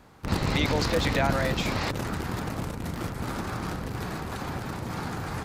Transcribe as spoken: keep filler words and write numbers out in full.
Eagles pitching downrange.